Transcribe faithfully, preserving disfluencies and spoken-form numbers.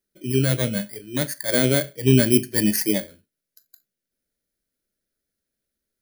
i una dona emmascarada en una nit veneciana.